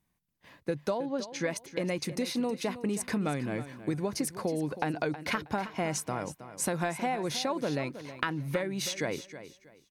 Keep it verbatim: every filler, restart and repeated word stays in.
The doll was dressed in a traditional Japanese kimono with what is called an okappa hairstyle, so her hair was shoulder length and very straight.